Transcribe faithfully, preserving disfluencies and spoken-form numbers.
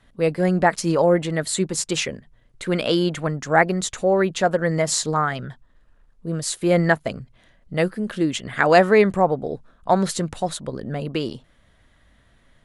We are going back to the origin of superstition, to an age when dragons tore each other in their slime. We must fear nothing, no conclusion, however improbable, almost impossible it may be.